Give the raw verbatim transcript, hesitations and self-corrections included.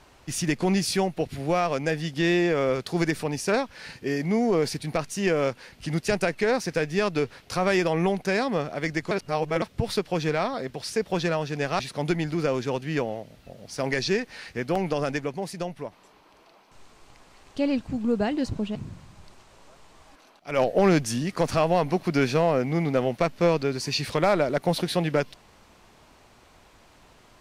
Ici, les conditions pour pouvoir naviguer, euh, trouver des fournisseurs. Et nous, euh, c'est une partie euh, qui nous tient à cœur, c'est-à-dire de travailler dans le long terme avec des collaborateurs pour ce projet-là et pour ces projets-là en général. Jusqu'en deux mille douze à aujourd'hui, on, on s'est engagé et donc dans un développement aussi d'emploi. Quel est le coût global de ce projet ? Alors, on le dit, contrairement à beaucoup de gens, nous, nous n'avons pas peur de, de ces chiffres-là. La, la construction du bateau